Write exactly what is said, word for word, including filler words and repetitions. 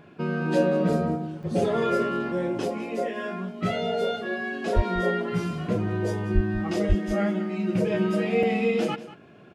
I'm really trying to be the better man.